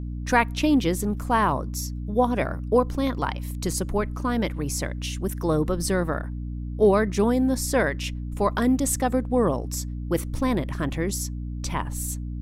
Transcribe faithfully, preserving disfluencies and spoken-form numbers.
Track changes in clouds, water, or plant life to support climate research with Globe Observer. Or join the search for undiscovered worlds with Planet Hunters, Tess.